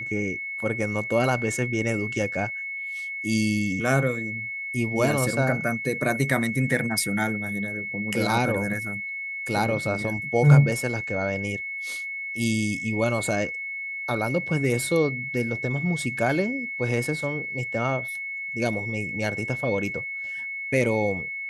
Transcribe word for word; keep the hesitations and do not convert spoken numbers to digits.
que, porque no todas las veces viene Duki acá. Y, Claro, y, y y al bueno, o ser un sea, cantante prácticamente internacional, imagínate cómo te vas a perder claro, esa claro, o sea, oportunidad. son pocas veces las que va a venir. Y, y bueno, o sea, hablando pues de eso, de los temas musicales, pues esos son mis temas, digamos, mi, mi artista favorito. Pero